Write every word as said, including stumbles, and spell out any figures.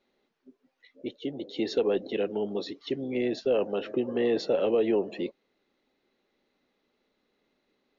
Ikindi cyiza bagira ni umuziki mwiza, amajwi meza aba yumvikana.